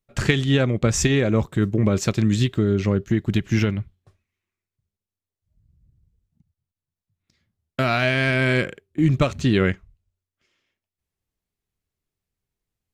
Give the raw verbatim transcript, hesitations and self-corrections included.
très lié à mon passé, alors que bon, bah, certaines musiques, euh, j'aurais pu écouter plus jeune. Euh, une partie, ouais.